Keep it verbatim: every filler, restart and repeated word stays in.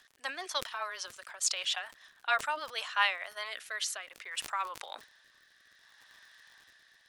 The mental powers of the crustacea are probably higher than at first sight appears probable.